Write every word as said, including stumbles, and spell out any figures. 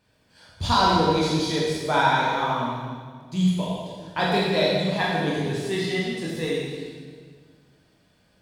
poly relationships by um, default. I think that you have to make a decision to say,